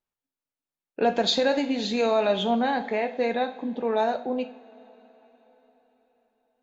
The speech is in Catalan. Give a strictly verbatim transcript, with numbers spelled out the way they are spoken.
La tercera divisió a la zona aquest era controlada únicament per França.